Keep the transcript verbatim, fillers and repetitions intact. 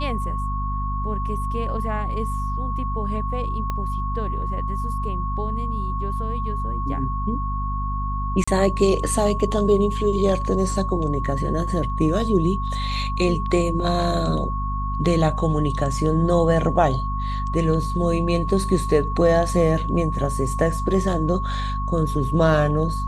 piensas, porque es que, o sea, es un tipo jefe impositorio, o sea, de esos que imponen y yo soy, yo soy, ya. Ujú. Y sabe que, sabe que también influye harto en esa comunicación asertiva, Julie, el Sí. tema de la comunicación no verbal, de los movimientos que usted puede hacer mientras se está expresando con sus manos,